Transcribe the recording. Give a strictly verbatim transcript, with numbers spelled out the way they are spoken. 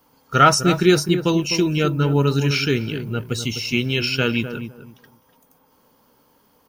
Красный Крест не получил ни одного разрешения на посещение Шалита.